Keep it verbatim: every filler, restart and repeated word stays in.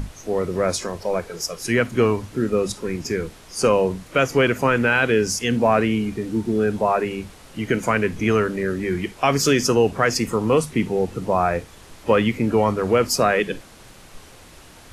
for the restaurants, all that kind of stuff. So you have to go through those clean too. So best way to find that is InBody. You can Google InBody. You can find a dealer near you. you. Obviously, it's a little pricey for most people to buy, but you can go on their website